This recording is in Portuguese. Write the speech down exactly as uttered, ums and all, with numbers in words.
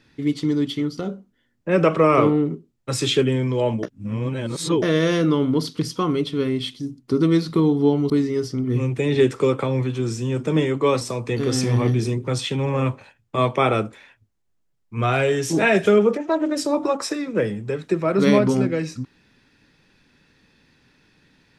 vinte minutinhos, sabe? É, dá pra Então, assistir ali no almoço, né? No sul. é, no almoço principalmente, velho. Acho que toda vez que eu vou almoçar coisinha assim, velho. Não tem jeito de colocar um videozinho. Eu também, eu gosto há um tempo assim, um É, hobbyzinho, com assistindo uma, uma parada. Mas, o- é, então eu vou tentar ver esse Roblox aí, velho. Deve ter vários véi, é mods bom. legais.